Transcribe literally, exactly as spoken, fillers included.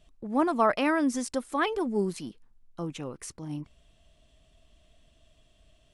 One of our errands is to find a Woozie, Ojo explained.